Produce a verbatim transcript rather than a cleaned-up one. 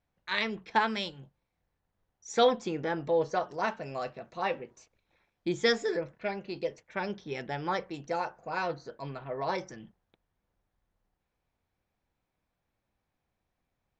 I'm coming. Salty then balls up laughing like a pirate. He says that if Cranky gets crankier, there might be dark clouds on the horizon.